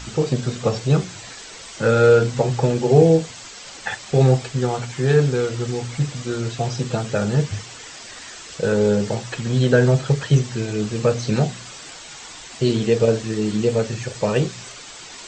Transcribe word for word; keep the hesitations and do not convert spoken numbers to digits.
Donc si tout se passe bien. Euh, donc en gros, pour mon client actuel, je m'occupe de son site internet. Euh, donc lui, il a une entreprise de, de bâtiment et il est basé, il est basé sur Paris.